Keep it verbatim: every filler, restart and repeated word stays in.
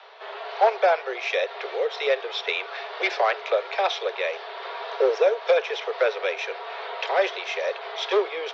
On Banbury Shed, towards the end of steam, we find Clun Castle again. Although purchased for preservation, Tyseley Shed, still used